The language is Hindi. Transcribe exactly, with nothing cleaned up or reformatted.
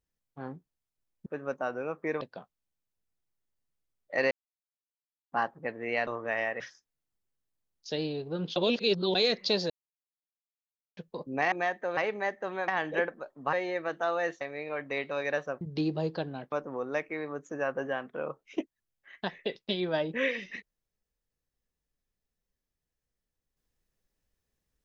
हाँ, कुछ बता दोगे फिर का। अरे बात कर रही यार, होगा यार। सही एकदम बोल के दो भाई अच्छे से। मैं मैं तो भाई मैं तो मैं हंड्रेड भाई, ये बताओ है सेमिंग और डेट वगैरह सब। डी भाई कर्नाटक। मत बोलना कि भी मुझसे ज्यादा जान रहे हो। नहीं भाई।